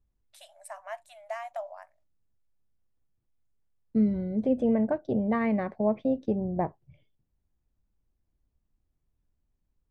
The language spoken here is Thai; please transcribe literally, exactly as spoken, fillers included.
ขิงสามารถกินได้ต่อวันอืมจริงๆมันก็กินได้นะเพราะว่าพี่กินแบบ